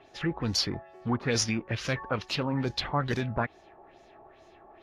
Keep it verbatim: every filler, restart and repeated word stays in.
frequency, which has the effect of killing the targeted bacteria.